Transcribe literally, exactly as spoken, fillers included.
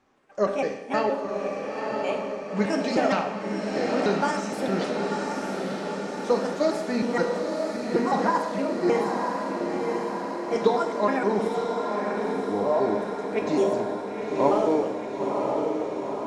Okay, now okay. we can do it now. Okay. So the first thing that you have to do is don't on roof. Whoa.